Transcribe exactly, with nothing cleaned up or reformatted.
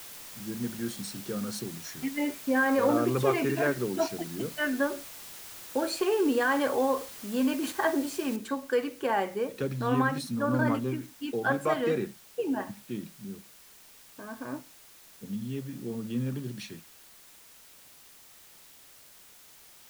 Üzerine biliyorsun sirke anası oluşuyor. Evet yani onu bir Zararlı kere bakteriler de gördüm çok oluşabiliyor. şaşırdım. O şey mi yani o yenebilen bir şey mi? Çok garip E, geldi. tabii Normalde yiyebilirsin. biz O onu hani normalde bir- püfleyip o bir atarız bakteri. değil mi? Virüs değil. Yok. Hı hı. Onu yiyebil o yenebilir bir şey.